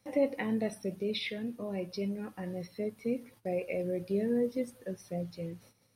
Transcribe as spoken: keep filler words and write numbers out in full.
Started under sedation or a general anaesthetic by a radiologist or surgeon.